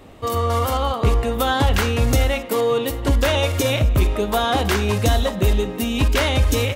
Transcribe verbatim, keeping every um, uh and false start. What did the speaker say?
एक बारी मेरे कोल तू बह के, एक बारी गल दिल दी कह के।